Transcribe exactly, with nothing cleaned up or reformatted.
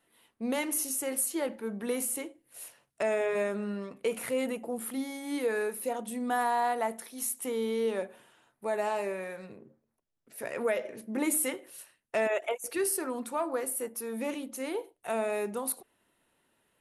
même si celle-ci, elle peut blesser euh, et créer des conflits, euh, faire du mal, attrister, euh, voilà, euh, fa- ouais, blesser. Euh, est-ce que selon toi, ouais, cette vérité, euh, dans ce